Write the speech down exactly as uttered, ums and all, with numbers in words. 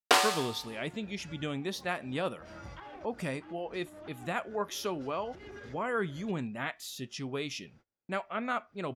frivolously. I think you should be doing this, that, and the other. Okay, well, if, if that works so well, why are you in that situation? Now, I'm not, you know,